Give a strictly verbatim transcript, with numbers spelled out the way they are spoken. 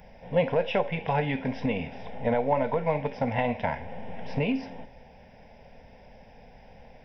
Link, let's show people how you can sneeze. And I want a good one with some hang time. Sneeze?